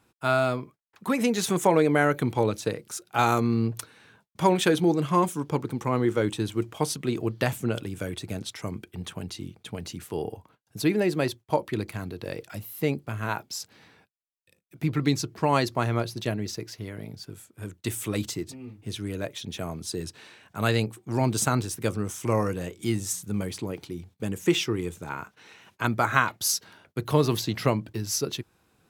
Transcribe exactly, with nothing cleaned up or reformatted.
Um, quick thing just from following American politics. Um, polling shows more than half of Republican primary voters would possibly or definitely vote against Trump in twenty twenty-four. And so even though he's the most popular candidate, I think perhaps people have been surprised by how much the January sixth hearings have, have deflated mm. his re-election chances. And I think Ron DeSantis, the governor of Florida, is the most likely beneficiary of that. And perhaps because obviously Trump is such a